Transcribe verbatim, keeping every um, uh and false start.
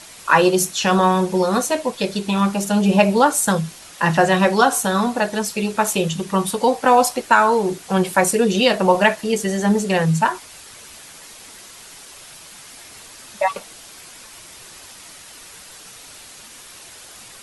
Aí eles chamam a ambulância, porque aqui tem uma questão de regulação. Aí fazem a regulação para transferir o paciente do pronto-socorro para o hospital onde faz cirurgia, tomografia, esses exames grandes, sabe?